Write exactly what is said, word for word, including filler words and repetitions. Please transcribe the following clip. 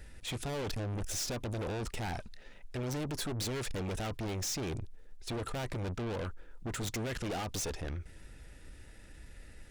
She followed him with the step of an old cat, and was able to observe him without being seen, through a crack in the door, which was directly opposite him.